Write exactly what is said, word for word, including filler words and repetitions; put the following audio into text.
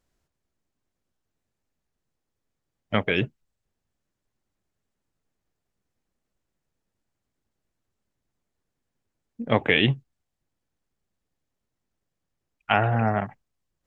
Ok. Ok. Ah,